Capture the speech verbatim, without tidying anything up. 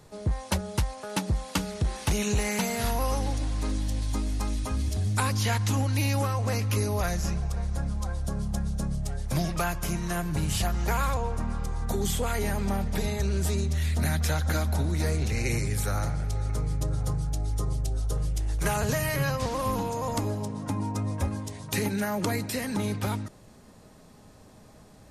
Ni leo, acha tu niwaweke wazi, mubaki na mishangao kuswa ya mapenzi, nataka kuyaeleza. Na leo tena waiteni papa